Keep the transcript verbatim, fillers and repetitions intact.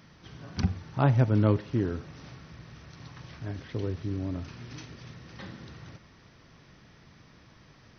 I have a note here, actually, if you want to